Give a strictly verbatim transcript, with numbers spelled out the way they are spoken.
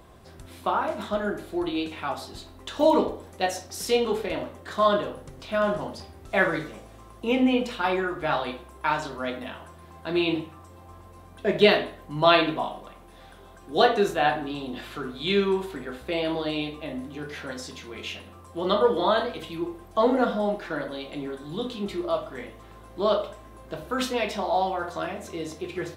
five hundred forty-eight houses total. That's single family, condo, townhomes, everything in the entire valley as of right now. I mean, again, mind-boggling. What does that mean for you, for your family, and your current situation? Well, number one, if you own a home currently and you're looking to upgrade, look, the first thing I tell all of our clients is if you're